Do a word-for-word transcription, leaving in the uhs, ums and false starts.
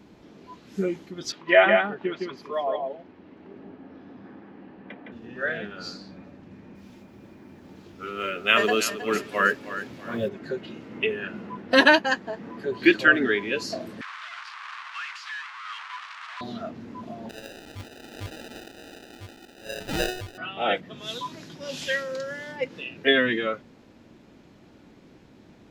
Like, give it some gas, yeah, or give it some throttle. Yeah. Brakes. Uh, now the most important part. Oh yeah, the cookie. Yeah. Cookie Good turning corner. Radius. Alright, come on a little bit closer, right there. There we go.